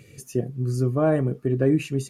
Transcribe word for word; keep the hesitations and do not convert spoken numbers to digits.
вызываемый передающимися